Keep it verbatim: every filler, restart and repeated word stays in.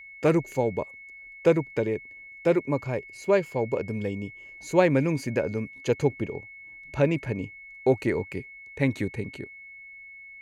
ꯇꯔꯨꯛ ꯐꯥꯎꯕ ꯇꯔꯨꯛ ꯇꯔꯦꯠ ꯇꯔꯨꯛ ꯃꯈꯥꯏ ꯁ꯭ꯋꯥꯏ ꯐꯥꯎꯕ ꯑꯗꯨꯝ ꯂꯩꯅꯤ ꯁ꯭ꯋꯥꯏ ꯃꯅꯨꯡꯁꯤꯗ ꯑꯗꯨꯝ ꯆꯠꯊꯣꯛꯄꯤꯔꯛꯑꯣ ꯐꯅꯤ ꯐꯅꯤ ꯑꯣꯀꯦ ꯑꯣꯀꯦ ꯊꯦꯡꯀ꯭ꯌꯨ ꯊꯦꯡꯀ꯭ꯌꯨ